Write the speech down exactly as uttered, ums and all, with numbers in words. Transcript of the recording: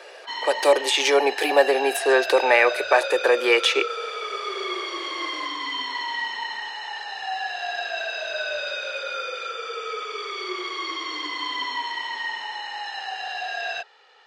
quattordici giorni prima dell'inizio del torneo, che parte tra dieci.